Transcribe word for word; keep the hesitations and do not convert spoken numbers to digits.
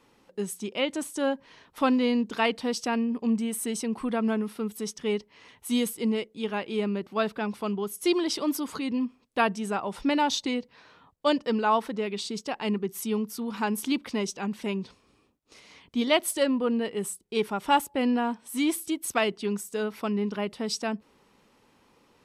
ist die älteste von den drei Töchtern, um die es sich in Kudamm neunundfünfzig dreht. Sie ist in ihrer Ehe mit Wolfgang von Boos ziemlich unzufrieden, da dieser auf Männer steht und im Laufe der Geschichte eine Beziehung zu Hans Liebknecht anfängt. Die letzte im Bunde ist Eva Fassbender. Sie ist die zweitjüngste von den drei Töchtern.